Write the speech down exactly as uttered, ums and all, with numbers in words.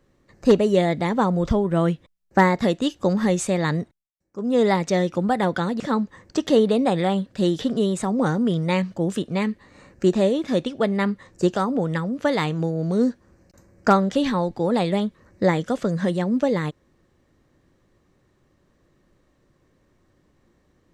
Thì bây giờ đã vào mùa thu rồi, và thời tiết cũng hơi se lạnh. Cũng như là trời cũng bắt đầu có gió không. Trước khi đến Đài Loan thì Khiết Nhi sống ở miền Nam của Việt Nam. Vì thế thời tiết quanh năm chỉ có mùa nóng với lại mùa mưa. Còn khí hậu của Đài Loan lại có phần hơi giống với lại